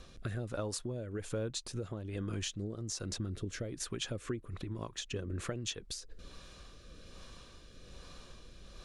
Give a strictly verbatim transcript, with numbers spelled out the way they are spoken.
I have elsewhere referred to the highly emotional and sentimental traits which have frequently marked German friendships.